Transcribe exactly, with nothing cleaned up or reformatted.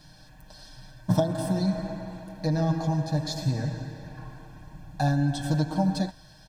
Thankfully, in our context here, and for the context